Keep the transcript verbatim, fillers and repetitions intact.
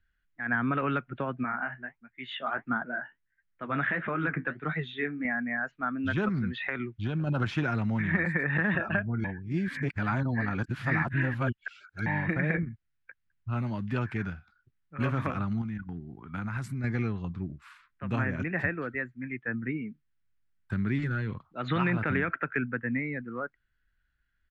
يعني عمال اقول لك بتقعد مع اهلك، مفيش قعد مع الاهل. طب انا خايف اقول لك انت بتروح الجيم، يعني اسمع منك لفظ جيم. مش حلو. جيم انا بشيل المونيوم يا اسطى، بشيل المونيوم ايه في العين ومن على كتف العدل فل اه فاهم. انا مقضيها كده لفه في المونيوم و... لا، انا حاسس ان انا جالي الغضروف، طب ما يا ظهري زميلي قتب. حلوه دي يا زميلي، تمرين. تمرين، ايوه. اظن احلى انت تمرين. لياقتك البدنيه دلوقتي